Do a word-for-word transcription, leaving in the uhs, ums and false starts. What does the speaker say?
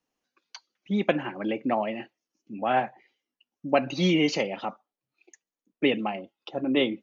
พี่ปัญหามันเล็กน้อยนะผมว่าวันที่เฉยๆอะครับ เปลี่ยนใหม่แค่นั้นเอง